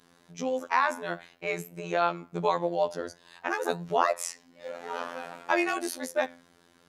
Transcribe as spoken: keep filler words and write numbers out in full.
Jules Asner is the, um, the Barbara Walters. And I was like, what? I mean, no disrespect